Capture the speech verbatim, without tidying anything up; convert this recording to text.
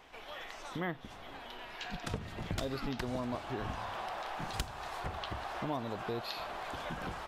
Come here. I just need to warm up here. Come on, little bitch.